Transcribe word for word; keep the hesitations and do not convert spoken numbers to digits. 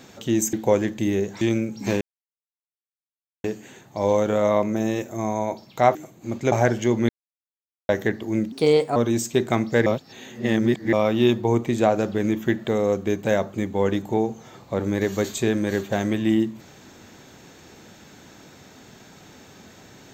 की इसकी क्वालिटी है और मैं काफ़ी मतलब हर जो पैकेट उनके और इसके कंपेयर ये बहुत ही ज़्यादा बेनिफिट देता है अपनी बॉडी को और मेरे बच्चे, मेरे फैमिली